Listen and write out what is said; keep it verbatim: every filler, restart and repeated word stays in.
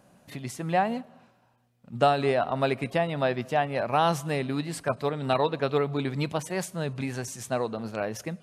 филистимляне, далее амаликитяне, моавитяне, разные люди, с которыми, народы, которые были в непосредственной близости с народом израильским.